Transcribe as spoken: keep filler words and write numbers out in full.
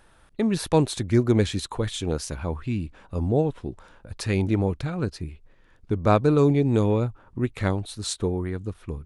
In response to Gilgamesh's question as to how he, a mortal, attained immortality, the Babylonian Noah recounts the story of the flood.